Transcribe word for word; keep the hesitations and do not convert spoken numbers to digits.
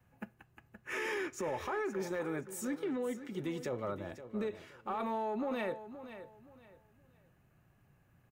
そう早くしないとね次もう一匹できちゃうからね。であのもうね